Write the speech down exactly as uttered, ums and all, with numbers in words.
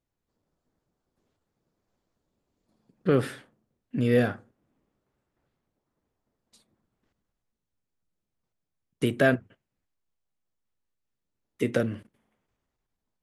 Uf, ni idea. Titán, Titán.